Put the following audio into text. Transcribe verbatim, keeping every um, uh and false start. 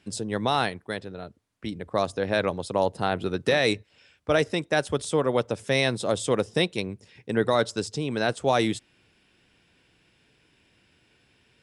in your mind. Granted, they're not beaten across their head almost at all times of the day. But I think that's what sort of what the fans are sort of thinking in regards to this team. And that's why you